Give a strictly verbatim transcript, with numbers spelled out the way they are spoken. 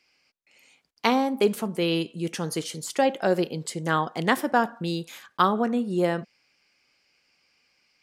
And then from there, you transition straight over into now, enough about me. I want to hear